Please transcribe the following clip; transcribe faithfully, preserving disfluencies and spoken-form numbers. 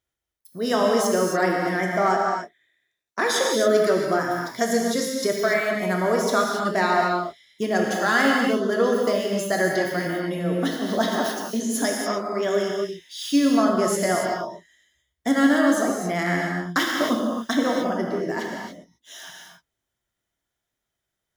we always go right. And I thought, I should really go left because it's just different. And I'm always talking about, you know, trying the little things that are different and new. Left is like a really humongous hill. And then I was like, nah, I don't, I don't want to do that.